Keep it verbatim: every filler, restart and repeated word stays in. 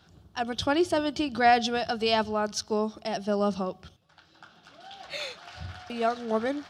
I'm a twenty seventeen graduate of the Avalon School at Villa of Hope. A young woman